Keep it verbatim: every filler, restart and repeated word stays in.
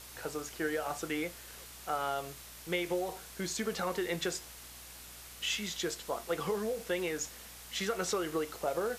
because of his curiosity. Um, Mabel, who's super talented and just, she's just fun. Like, her whole thing is, she's not necessarily really clever,